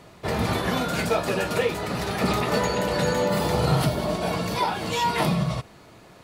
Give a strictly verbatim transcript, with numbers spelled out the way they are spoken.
You keep up to the date.